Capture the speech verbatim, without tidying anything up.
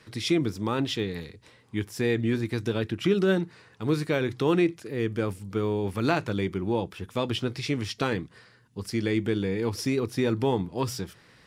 תשעים, בזמן שיוצא Music as the Right to Children, המוזיקה האלקטרונית בהובלת הלייבל וורפ, שכבר בשנת תשעים ושתיים הוציא לייבל, הוציא, הוציא אלבום, אוסף,